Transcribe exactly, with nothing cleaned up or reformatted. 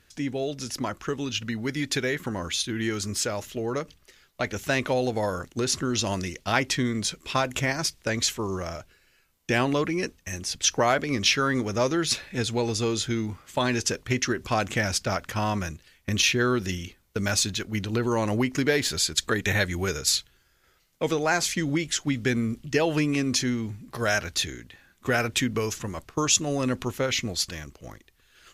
Steve Olds, it's my privilege to be with you today from our studios in South Florida. I'd like to thank all of our listeners on the iTunes podcast. Thanks for uh, downloading it and subscribing and sharing it with others, as well as those who find us at patriot podcast dot com and, and share the, the message that we deliver on a weekly basis. It's great to have you with us. Over the last few weeks, we've been delving into gratitude. Gratitude both from a personal and a professional standpoint.